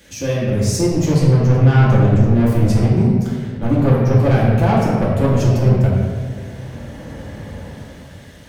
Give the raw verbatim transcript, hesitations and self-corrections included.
cioè la sedicesima giornata del torneo fine Serie B. La Vigor giocherà in casa alle quattordici e trenta